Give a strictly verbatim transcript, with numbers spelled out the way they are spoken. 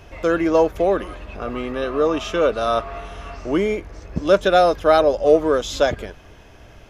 thirty, low forty. I mean, it really should. Uh, we lifted out of the throttle over a second.